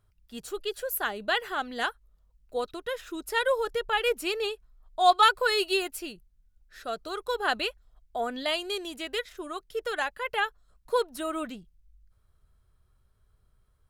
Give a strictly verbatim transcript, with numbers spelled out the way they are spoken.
কিছু কিছু সাইবার হামলা কতটা সুচারু হতে পারে জেনে অবাক হয়ে গিয়েছি। সতর্কভাবে অনলাইনে নিজেদের সুরক্ষিত রাখাটা খুব জরুরি।